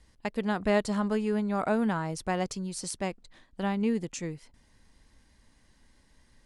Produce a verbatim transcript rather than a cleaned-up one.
I could not bear to humble you in your own eyes by letting you suspect that I knew the truth.